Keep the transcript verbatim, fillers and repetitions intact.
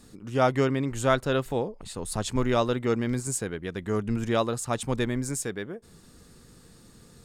Rüya görmenin güzel tarafı o. İşte o saçma rüyaları görmemizin sebebi ya da gördüğümüz rüyalara saçma dememizin sebebi